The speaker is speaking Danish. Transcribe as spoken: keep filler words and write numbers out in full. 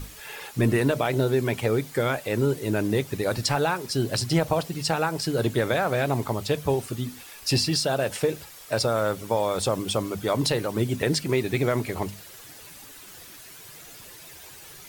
Men det ændrer bare ikke noget ved, at man kan jo ikke gøre andet end at nægte det. Og det tager lang tid. Altså de her poster, de tager lang tid, og det bliver værre og værre, når man kommer tæt på, fordi til sidst så er der et felt, altså, hvor, som, som bliver omtalt, om ikke i danske medier. Det kan være, man kan